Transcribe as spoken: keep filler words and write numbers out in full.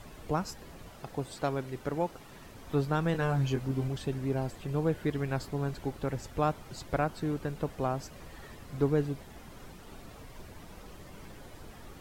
plast ako stavebný prvok. To znamená, že budú musieť vyrásť nové firmy na Slovensku, ktoré spracujú tento plast, dovezú